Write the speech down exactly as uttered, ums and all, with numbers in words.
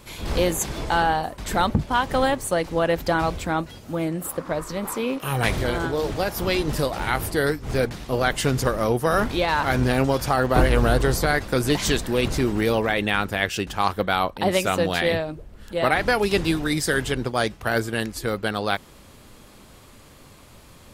is uh, Trump apocalypse. Like, what if Donald Trump wins the presidency? Oh, my God. Um, well, let's wait until after the elections are over. Yeah. And then we'll talk about it in retrospect, because it's just way too real right now to actually talk about in I think some so way. Too. Yeah. But I bet we can do research into, like, presidents who have been elected